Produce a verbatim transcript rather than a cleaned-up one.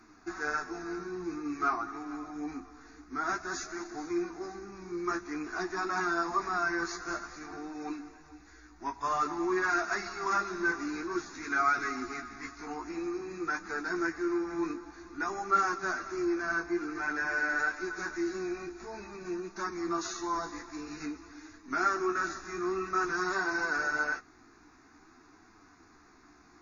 كتاب معلوم ما تسبق من أمة أجلها وما يستأخرون وقالوا يا أيها الذي نزل عليه الذكر إنك لمجنون لو ما تأتينا بالملائكة إن كنت من الصادقين ما ننزل الملائكة